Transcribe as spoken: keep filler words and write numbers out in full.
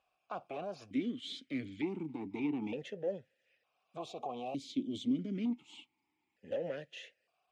Apenas Deus é verdadeiramente bom. Você conhece os mandamentos. Não mate.